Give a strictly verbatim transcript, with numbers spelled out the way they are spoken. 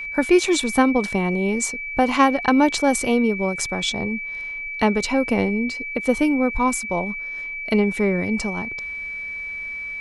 Her features resembled Fanny's, but had a much less amiable expression, and betokened, if the thing were possible, an inferior intellect.